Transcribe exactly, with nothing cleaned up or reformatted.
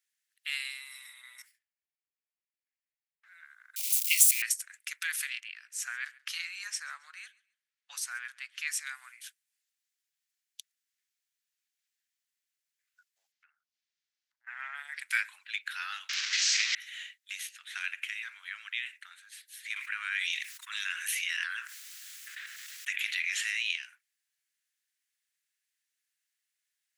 Eh, esta, esta. ¿Qué preferiría? ¿Saber qué día se va a morir o saber de qué se va a morir? Ah, ¿qué tal? Complicado. Listo, saber qué día me voy a morir, entonces siempre voy a vivir con la ansiedad de que llegue ese día.